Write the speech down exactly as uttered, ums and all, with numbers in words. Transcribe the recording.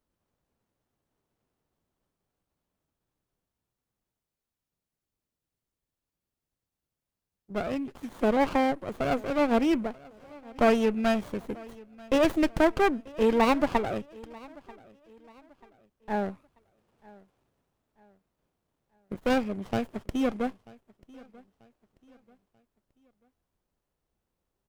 ده انت الصراحة بأسئلة أسئلة غريبة. طيب ماشي يا ستي، ايه اسم الكوكب اللي عنده حلقات؟ اه سهل، مش عايز تفكير ده.